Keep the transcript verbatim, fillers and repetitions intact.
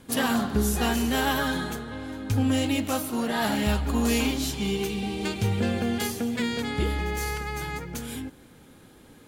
Tamu sana, umenipa furaha ya kuishi.